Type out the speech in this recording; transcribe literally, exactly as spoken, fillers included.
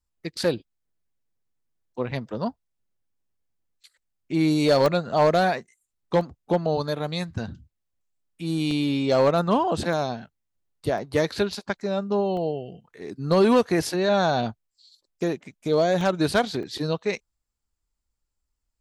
Excel, por ejemplo, ¿no? Y ahora, ahora com- como una herramienta. Y ahora no, o sea, ya, ya Excel se está quedando, eh, no digo que sea, que, que- que va a dejar de usarse, sino que